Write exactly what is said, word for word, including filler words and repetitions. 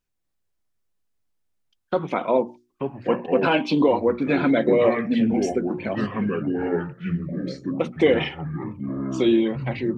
Shopify 哦，我我当然听过，我之前还买过你们公司的股票。对，所以还是